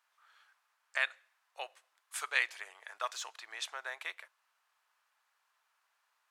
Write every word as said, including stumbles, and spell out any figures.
En op verbetering. En dat is optimisme, denk ik.